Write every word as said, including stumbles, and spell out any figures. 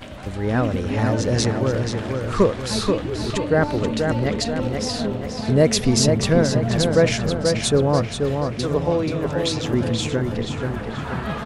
of reality has, as it were, hooks, which grapple it to the next piece, the next piece in turn, expression, and so on, so on, till the whole universe is reconstructed.